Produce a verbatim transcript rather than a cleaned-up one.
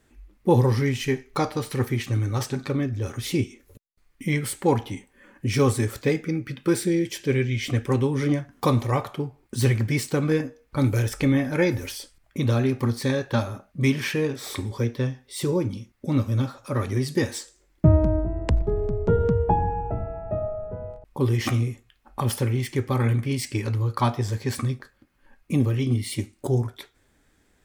погрожуючи катастрофічними наслідками для Росії. І в спорті Джозеф Тейпін підписує чотирирічне продовження контракту з регбістами Канберрськими Рейдерс. І далі про це та більше слухайте сьогодні у новинах Радіо ес бі ес. Колишній австралійський паралімпійський адвокат і захисник інвалідності Курт